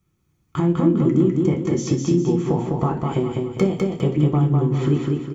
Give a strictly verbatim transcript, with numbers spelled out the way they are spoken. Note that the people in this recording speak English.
I don't believe that the city will fall apart and that everyone will flee.